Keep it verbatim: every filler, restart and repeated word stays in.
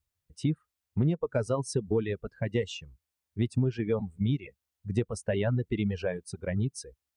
Мотив мне показался более подходящим, ведь мы живем в мире, где постоянно перемежаются границы,